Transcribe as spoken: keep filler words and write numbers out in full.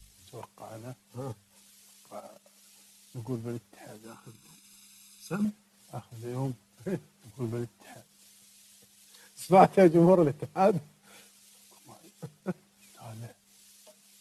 توقع أنا نقول بالاتحاد آخذ سم آخذ يوم نقول بالاتحاد. سمعت يا جمهور الاتحاد؟